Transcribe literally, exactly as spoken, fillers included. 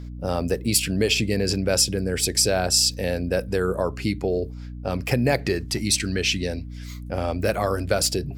um, that Eastern Michigan is invested in their success, and that there are people um, connected to Eastern Michigan um, that are invested